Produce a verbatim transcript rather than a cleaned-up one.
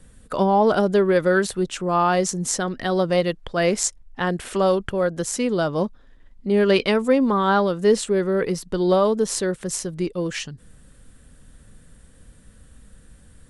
all other rivers which rise in some elevated place and flow toward the sea level, nearly every mile of this river is below the surface of the ocean.